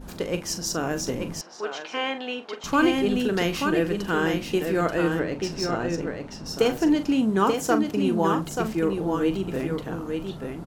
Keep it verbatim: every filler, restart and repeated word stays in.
to exercising, which can lead to chronic inflammation over time if you're over exercising. Definitely not something you want if you're already burnt out.